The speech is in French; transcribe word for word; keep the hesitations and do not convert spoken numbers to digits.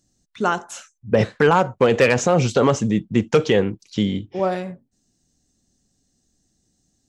plate. Ben, plate, pas intéressant, justement, c'est des, des tokens qui... Ouais.